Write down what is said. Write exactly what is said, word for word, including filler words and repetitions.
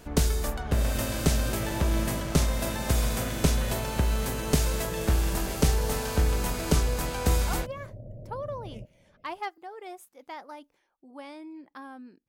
Oh yeah, totally. I have noticed that like when um